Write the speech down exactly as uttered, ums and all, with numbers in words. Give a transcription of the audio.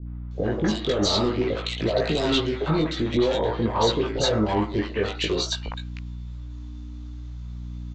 Dein Künstlername geht auf die gleichnamige Comicfigur aus dem Hause Paramount Pictures zurück.